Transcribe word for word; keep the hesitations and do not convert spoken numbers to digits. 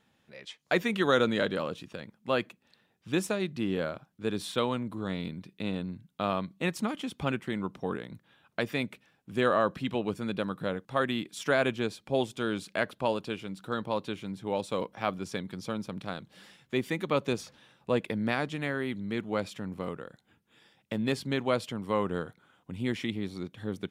age. I think you're right on the ideology thing. Like, this idea that is so ingrained in, um, and it's not just punditry and reporting. I think there are people within the Democratic Party, strategists, pollsters, ex-politicians, current politicians who also have the same concern sometimes. They think about this like imaginary Midwestern voter. And this Midwestern voter, when he or she hears the, hears the